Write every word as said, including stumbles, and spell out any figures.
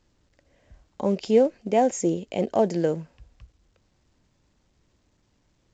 Onkyo Delsey and Odlo